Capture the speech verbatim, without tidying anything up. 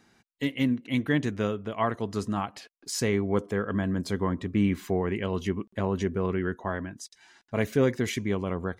And, and granted, the, the article does not say what their amendments are going to be for the eligi- eligibility requirements, but I feel like there should be a letter of rec-